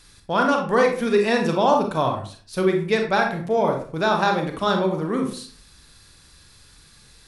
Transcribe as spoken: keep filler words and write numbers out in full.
Why not break through the ends of all the cars so we can get back and forth without having to climb over the roofs?